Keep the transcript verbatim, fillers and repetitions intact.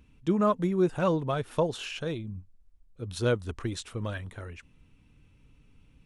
"Do not be withheld by false shame," observed the priest for my encouragement.